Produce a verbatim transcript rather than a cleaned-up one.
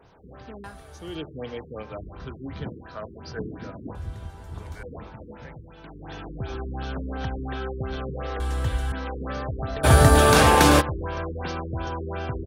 Yeah. So we just may make one of them because we can compensate uh, a little bit on the thing.